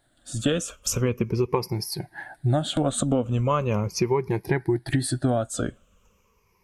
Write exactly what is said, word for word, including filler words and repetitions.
Здесь, в Совете Безопасности, нашего особого внимания сегодня требуют три ситуации.